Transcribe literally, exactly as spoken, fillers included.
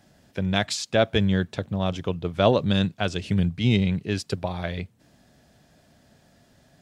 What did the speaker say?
The next step in your technological development as a human being is to buy